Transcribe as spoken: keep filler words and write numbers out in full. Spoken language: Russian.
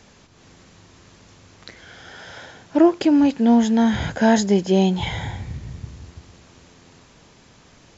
руки мыть нужно каждый день